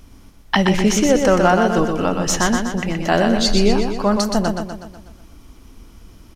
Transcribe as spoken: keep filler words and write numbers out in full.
Edifici de teulada doble vessant orientada a migdia, consta de